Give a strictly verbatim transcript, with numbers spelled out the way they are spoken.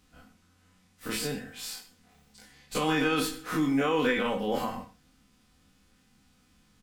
for sinners. It's only those who know they don't belong